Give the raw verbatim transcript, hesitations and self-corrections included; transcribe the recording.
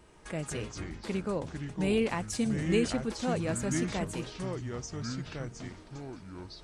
까지 그리고, 그리고 매일 아침 네 시부터 여섯 시까지